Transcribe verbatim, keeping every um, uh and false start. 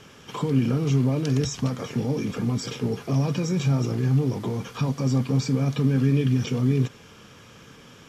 Холи ланжубана есть макасло информация что а вот это сейчас я могу халка запросил атомной энергии человек